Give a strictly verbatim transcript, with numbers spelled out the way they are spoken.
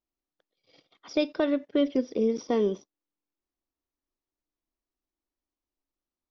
I still couldn't prove this innocence.